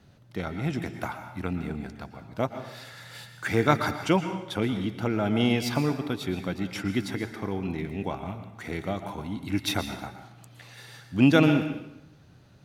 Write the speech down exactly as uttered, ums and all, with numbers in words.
대하게 해주겠다 이런 내용이었다고 합니다. 괴가 같죠? 저희 이탈남이 삼월부터 지금까지 줄기차게 털어온 내용과 괴가 거의 일치합니다. 문자는